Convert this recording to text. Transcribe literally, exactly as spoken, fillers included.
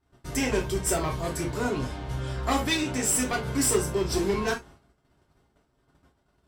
T'es dans tout ça m'a entreprendre. En vérité, c'est pas de puissance bon Dieu même là.